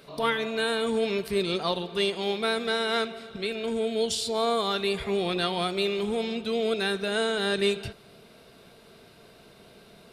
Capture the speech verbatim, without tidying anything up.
قطعناهم في الأرض أمما منهم الصالحون ومنهم دون ذلك